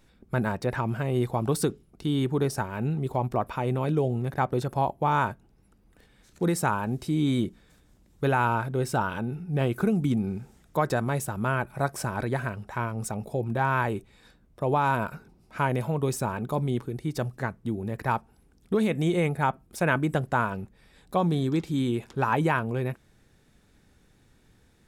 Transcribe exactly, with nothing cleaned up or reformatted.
มันอาจจะทำให้ความรู้สึกที่ผู้โดยสารมีความปลอดภัยน้อยลงนะครับโดยเฉพาะว่าผู้โดยสารที่เวลาโดยสารในเครื่องบินก็จะไม่สามารถรักษาระยะห่างทางสังคมได้เพราะว่าภายในห้องโดยสารก็มีพื้นที่จำกัดอยู่นะครับด้วยเหตุนี้เองครับสนามบินต่างๆก็มีวิธีหลายอย่างเลยนะ